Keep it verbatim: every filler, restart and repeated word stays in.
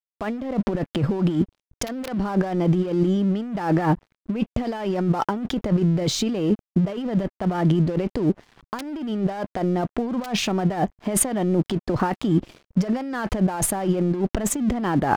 ಪಂಢರಪುರಕ್ಕೆ ಹೋಗಿ ಚಂದ್ರಭಾಗಾ ನದಿಯಲ್ಲಿ ಮಿಂದಾಗ ವಿಠ್ಠಲ ಎಂಬ ಅಂಕಿತವಿದ್ದ ಶಿಲೆ ದೈವದತ್ತವಾಗಿ ದೊರೆತು ಅಂದಿನಿಂದ ತನ್ನ ಪೂರ್ವಾಶ್ರಮದ ಹೆಸರನ್ನು ಕಿತ್ತುಹಾಕಿ ಜಗನ್ನಾಥದಾಸ ಎಂದು ಪ್ರಸಿದ್ಧನಾದ.